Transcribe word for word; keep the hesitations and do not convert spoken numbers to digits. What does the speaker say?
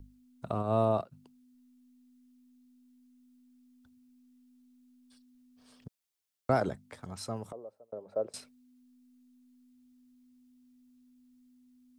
아, رألك انا اصلا مخلص انا المسلسل.